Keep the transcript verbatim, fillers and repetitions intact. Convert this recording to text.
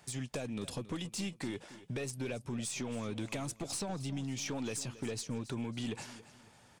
Résultat de notre politique, baisse de la pollution de quinze pour cent, diminution de la circulation automobile